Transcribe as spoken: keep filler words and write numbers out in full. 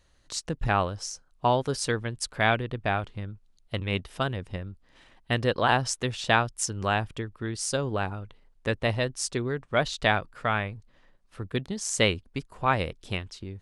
reached the palace, all the servants crowded about him and made fun of him, and at last their shouts and laughter grew so loud that the head steward rushed out, crying, "For goodness' sake, be quiet, can't you?"